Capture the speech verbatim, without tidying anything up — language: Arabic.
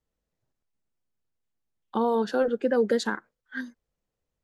اه شر كده وجشع.